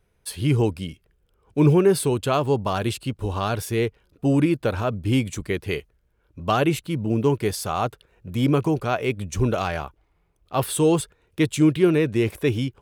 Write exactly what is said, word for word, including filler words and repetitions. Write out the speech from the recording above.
ہی ہوگی۔ انہوں نے سوچا وہ بارش کی پھوہار سے پوری طرح بھیگ چکے تھے۔ بارش کی بوندوں کے ساتھ دیمکوں کا ایک جھنڈ آیا۔ افسوس کہ چیونٹیوں نے دیکھتے ہی